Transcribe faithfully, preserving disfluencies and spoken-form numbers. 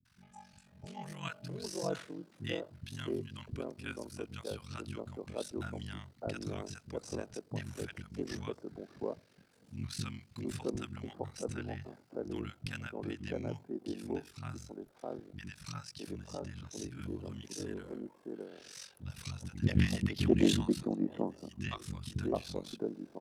Bonjour à tous, Bonjour à toutes et bienvenue dans le podcast. Vous êtes bien sur Radio Campus Amiens quatre-vingt-sept point sept et vous faites le bon choix. Nous sommes confortablement installés dans le canapé des mots qui font des phrases et des phrases qui font des idées. Genre si vous remixez le, la phrase de des idées qui ont du sens, des idées parfois qui donnent du sens.